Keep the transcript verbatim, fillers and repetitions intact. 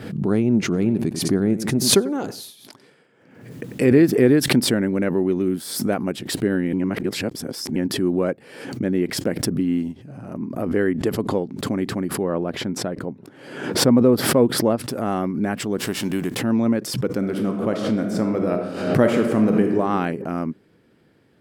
brain drain of experience concern us? It is it is concerning whenever we lose that much experience. Michael Shep's into what many expect to be um, a very difficult twenty twenty-four election cycle. Some of those folks left um, natural attrition due to term limits, but then there's no question that some of the pressure from the big lie um,